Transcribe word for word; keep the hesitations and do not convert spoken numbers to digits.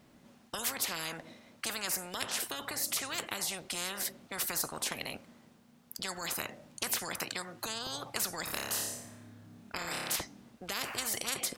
Over time, giving as much focus to it as you give your physical training. You're worth it. It's worth it. Your goal is worth it. All right. That is it